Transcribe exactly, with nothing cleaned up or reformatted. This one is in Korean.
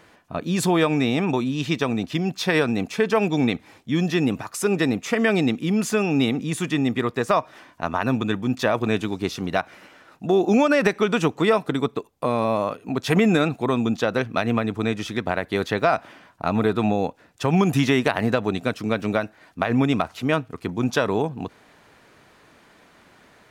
이소영님, 뭐 이희정님, 김채연님, 최정국님, 윤진님, 박승재님, 최명희님, 임승님, 이수진님 비롯해서 많은 분들 문자 보내주고 계십니다. 뭐 응원의 댓글도 좋고요. 그리고 또 어 뭐 재밌는 그런 문자들 많이 많이 보내주시길 바랄게요. 제가 아무래도 뭐 전문 디제이가 아니다 보니까 중간중간 말문이 막히면 이렇게 문자로 뭐